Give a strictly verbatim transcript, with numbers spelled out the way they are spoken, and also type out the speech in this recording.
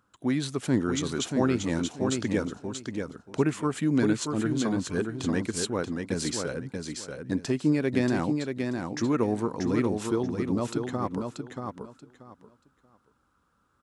Squeeze the fingers of his horny hands close together. Put it for a few minutes under his armpit to make it sweat, as he said, as he said, and taking it again out, drew it over a ladle filled with melted copper.